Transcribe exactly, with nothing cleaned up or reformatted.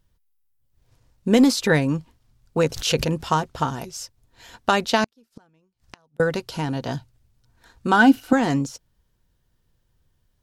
Ministering with Chicken Pot Pies by Jackie Fleming, Alberta, Canada. My friends,